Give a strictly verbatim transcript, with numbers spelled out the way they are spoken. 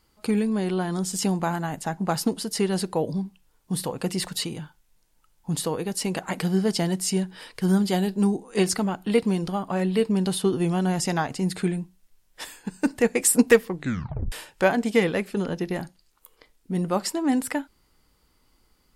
kylling med et eller andet, så siger hun bare nej tak. Hun bare snuser til det, og så går hun. Hun står ikke og diskuterer. Hun står ikke og tænker, ej, kan jeg vide, hvad Janet siger? Kan jeg vide, om Janet nu elsker mig lidt mindre, og er lidt mindre sød ved mig, når jeg siger nej til hendes kylling? Det er jo ikke sådan, det fungerer. Børn, de kan heller ikke finde ud af det der. Men voksne mennesker,